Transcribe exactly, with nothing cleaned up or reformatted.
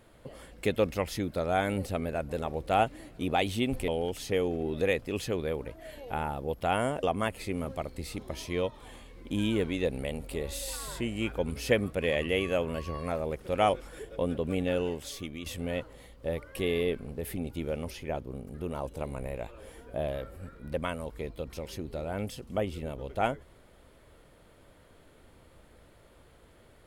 que tots els ciutadans amb edat d'anar a votar i vagin, que el seu dret i el seu deure a votar, la màxima participació i, evidentment, que sigui, com sempre, a Lleida una jornada electoral on domina el civisme eh, que, en definitiva, no serà d'una altra manera. Eh, demano que tots els ciutadans vagin a votar.